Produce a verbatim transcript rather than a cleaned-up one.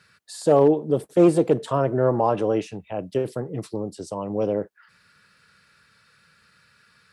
So the phasic and tonic neuromodulation had different influences on whether